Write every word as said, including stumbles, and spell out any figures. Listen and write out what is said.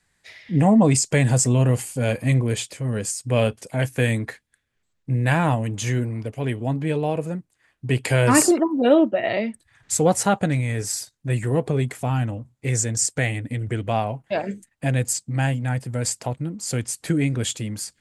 Normally, Spain has a lot of uh, English tourists, but I think now in June there probably won't be a lot of them I because think there will be. so what's happening is the Europa League final is in Spain in Bilbao Yeah. and it's Man United versus Tottenham, so it's two English teams.